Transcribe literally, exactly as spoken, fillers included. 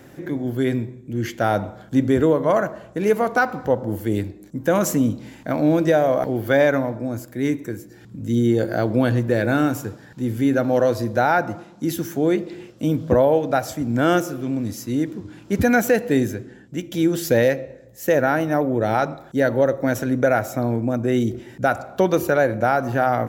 que o governo do estado liberou agora, ele ia voltar para o próprio governo. Então, assim, onde houveram algumas críticas de algumas lideranças devido à morosidade, isso foi em prol das finanças do município e tendo a certeza de que o S E R será inaugurado e agora com essa liberação eu mandei dar toda a celeridade, já